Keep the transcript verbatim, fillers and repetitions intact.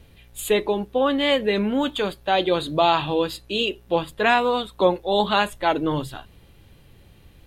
Se compone de muchos tallos bajos y postrados con hojas carnosas.